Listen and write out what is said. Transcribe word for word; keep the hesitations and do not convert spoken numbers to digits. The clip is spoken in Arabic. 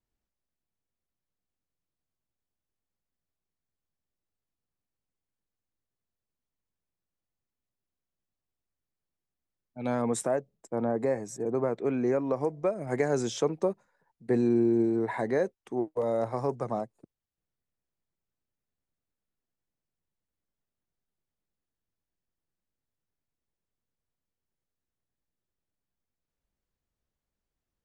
انا مستعد، انا جاهز، يا دوب هتقول لي يلا هوبا هجهز الشنطة بالحاجات وههوبا معاك.